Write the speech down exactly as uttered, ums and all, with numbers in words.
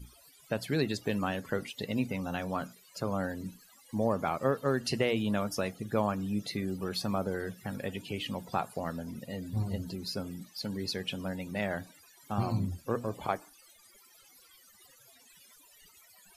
that's really just been my approach to anything that I want to learn more about. Or, or today, you know, it's like to go on YouTube or some other kind of educational platform and, and, mm. and do some, some research and learning there. Um, mm. or, or pod.